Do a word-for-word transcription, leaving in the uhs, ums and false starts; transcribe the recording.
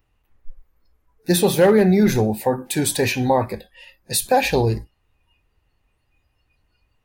This was very unusual for a two-station market, especially